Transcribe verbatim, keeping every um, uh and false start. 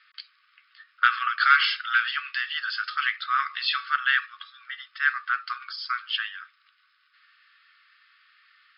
Avant le crash, l'avion dévie de sa trajectoire et survole l'aérodrome militaire d'Atang Sanjaya.